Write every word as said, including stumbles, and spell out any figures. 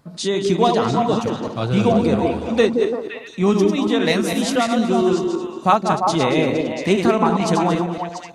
이제 기고하지 않은 거죠. 맞아요. 비공개로. 근데 요즘 이제 랜셋이라는 그 과학 잡지에 데이터를 많이 제공해요.